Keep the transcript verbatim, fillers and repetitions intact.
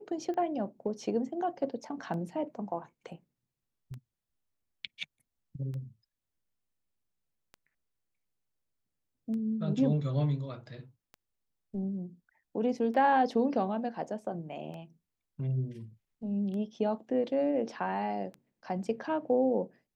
뜻깊은 시간이었고 지금 생각해도 참 감사했던 것 같아. 음, 음, 난 우리, 좋은 경험인 것 같아. 음, 우리 둘 다 좋은 경험을 가졌었네. 음, 음, 이 기억들을 잘 간직하고